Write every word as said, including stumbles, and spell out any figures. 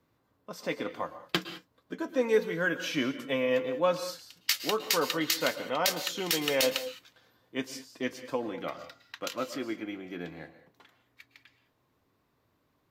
Let's take it apart. The good thing is we heard it shoot, and it was worked for a brief second. Now I'm assuming that it's it's totally gone, but let's see if we can even get in here.